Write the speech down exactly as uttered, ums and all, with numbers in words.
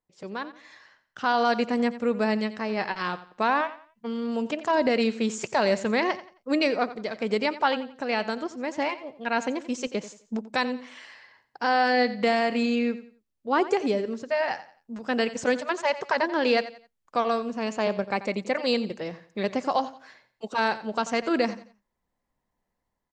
Cuman kalau ditanya perubahannya kayak apa, hmm, mungkin kalau dari fisik kali ya sebenarnya ini oke, oke, jadi yang paling kelihatan tuh sebenarnya saya ngerasanya fisik ya, bukan eh, dari wajah ya, maksudnya bukan dari keseluruhan, cuman saya tuh kadang ngelihat kalau misalnya saya berkaca di cermin gitu ya, ngeliatnya kok oh muka muka saya tuh udah